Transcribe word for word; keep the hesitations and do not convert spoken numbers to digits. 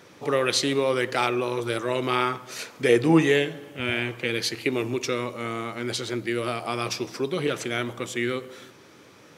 Progresivo de Carlos, de Roma, de Duye, eh, que le exigimos mucho eh, en ese sentido, ha, ha dado sus frutos y al final hemos conseguido